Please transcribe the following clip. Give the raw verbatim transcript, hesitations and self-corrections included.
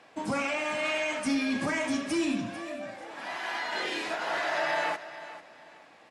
Brandy, Brandy D.